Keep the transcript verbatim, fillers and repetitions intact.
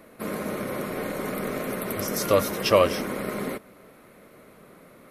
as it starts to charge.